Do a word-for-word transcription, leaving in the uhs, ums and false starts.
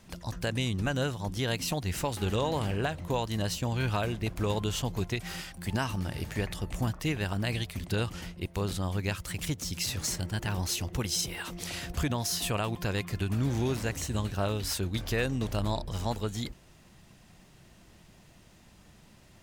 entamer une manœuvre en direction des forces de l'ordre. La coordination rurale déplore de son côté qu'une arme ait pu être pointée vers un agriculteur et pose un regard très critique sur cette intervention policière. Prudence sur la route avec de nouveaux accidents graves ce week-end, notamment vendredi